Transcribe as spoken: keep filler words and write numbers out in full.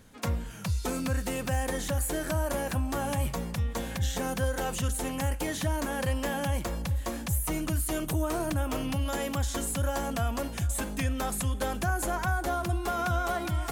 Өмірде бәрі жақсы қарағым-ай, жадырап жүрсің әрке жанарың-ай. Сен күлсең қуанамын, мұңаймашы сұранамын, сүттен ақ судан таза